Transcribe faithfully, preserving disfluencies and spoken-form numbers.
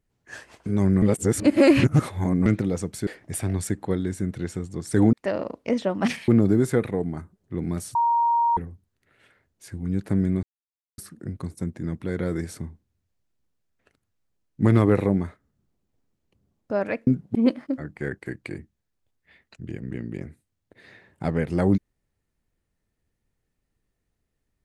No, no las es. No, no entre las opciones. Esa no sé cuál es entre esas dos. Según, Esto es Roma. bueno, debe ser Roma, lo más, pero según yo también no sé, en Constantinopla era de eso. Bueno, a ver, Roma. Correcto. Ok, ok, ok. Bien, bien, bien. A ver, la última.